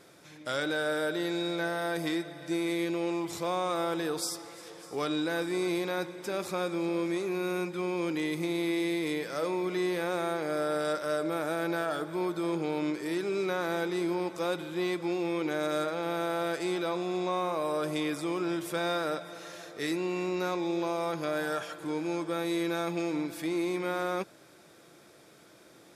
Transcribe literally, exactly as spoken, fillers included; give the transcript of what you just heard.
ألا لله الدين الخالص والذين اتخذوا من دونه أولياء ما نعبدهم إلا ليقربونا إلى الله زلفى إن الله يحكم بينهم فيما